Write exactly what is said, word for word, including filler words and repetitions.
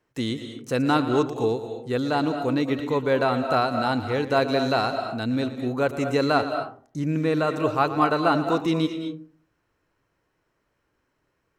ತಿ ಚೆನ್ನಾಗ್ ಓದ್ಕೋ, ಎಲ್ಲನೂ ಕೊನೆಗಿಟ್ಕೋಬೇಡ ಅಂತ ನಾನ್ ಹೇಳ್ದಾಗ್ಲೆಲ್ಲ ನನ್ಮೇಲ್ ಕೂಗಾಡ್ತಿದ್ಯಲ್ಲ, ಇನ್ಮೇಲಾದ್ರೂ ಹಾಗ್ಮಾಡಲ್ಲ ಅನ್ಕೋತೀನಿ.